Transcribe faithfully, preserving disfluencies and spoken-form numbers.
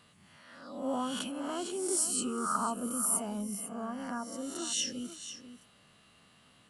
One can imagine the stew covered in sand running up Little Street.